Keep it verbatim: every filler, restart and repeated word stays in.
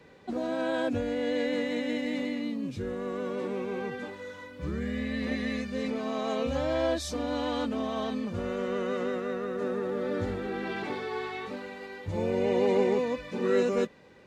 An angel breathing a lesson unheard. Hope with a